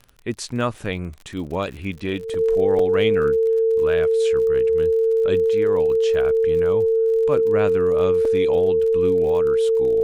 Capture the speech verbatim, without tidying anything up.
It's nothing to what he did to poor old Reynard, laughed Sir Bridgman. A dear old chap, you know, but rather of the old Blue Water school.